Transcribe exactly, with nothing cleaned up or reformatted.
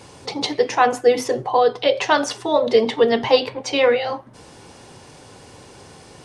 into the translucent pod, it transformed into an opaque material.